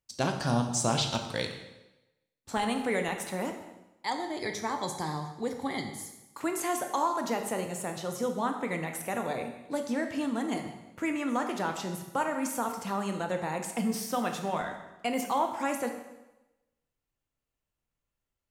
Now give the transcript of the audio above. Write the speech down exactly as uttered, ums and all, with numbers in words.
dot com slash upgrade. Planning for your next trip? Elevate your travel style with Quince. Quince has all the jet-setting essentials you'll want for your next getaway, like European linen, premium luggage options, buttery soft Italian leather bags, and so much more. And it's all priced at...